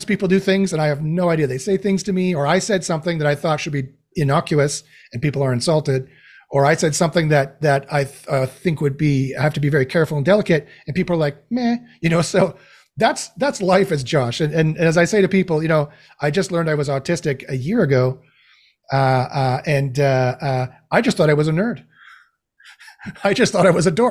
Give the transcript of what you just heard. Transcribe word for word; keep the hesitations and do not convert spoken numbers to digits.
people do things and I have no idea. They say things to me, or I said something that I thought should be innocuous and people are insulted, or I said something that that I th- uh, think would be, I have to be very careful and delicate, and people are like, meh, you know. So that's that's life as Josh. And, and, and as I say to people, you know, I just learned I was autistic a year ago, uh, uh, and uh, uh, I just thought I was a nerd. I just thought I was a dork.